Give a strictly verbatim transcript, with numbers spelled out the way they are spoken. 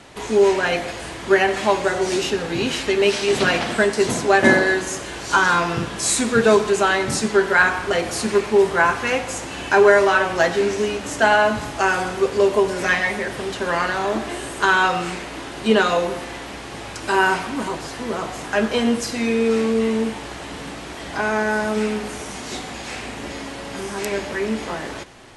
cool like brand called Revolution Riche. They make these like printed sweaters, um, super dope design, super graph, like super cool graphics. I wear a lot of Legends League stuff. Um, local designer here from Toronto. Um, you know, uh, who else? Who else? I'm into. Um, I'm having a brain fart.